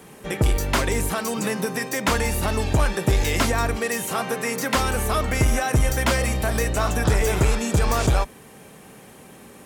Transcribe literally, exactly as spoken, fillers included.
बड़े सानू निंद दे ते बड़े सानू भंड दे यार मेरे संत दे जबान सांभे यारियां ते मेरी थले दंद दे।